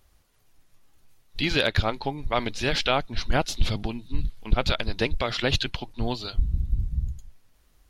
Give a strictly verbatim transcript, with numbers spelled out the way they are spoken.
Diese Erkrankung war mit sehr starken Schmerzen verbunden und hatte eine denkbar schlechte Prognose.